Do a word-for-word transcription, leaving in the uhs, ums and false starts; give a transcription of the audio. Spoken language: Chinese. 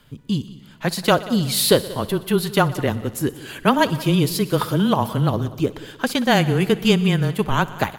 益还是叫益盛、哦、就就是这样子两个字。然后它以前也是一个很老很老的店，它现在有一个店面呢，就把它改